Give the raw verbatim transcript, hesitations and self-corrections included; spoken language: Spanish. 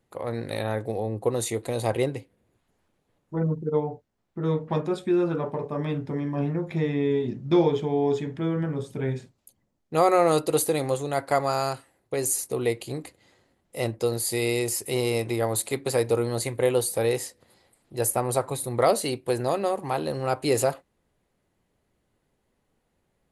con en algún conocido que nos arriende. Bueno, pero, pero ¿cuántas piezas del apartamento? Me imagino que dos o siempre duermen los tres. No, no, nosotros tenemos una cama, pues, doble king. Entonces, eh, digamos que pues ahí dormimos siempre los tres. Ya estamos acostumbrados y pues no, normal, en una pieza.